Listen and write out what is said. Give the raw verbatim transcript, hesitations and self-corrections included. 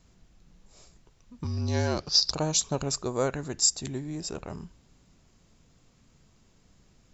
мне страшно разговаривать с телевизором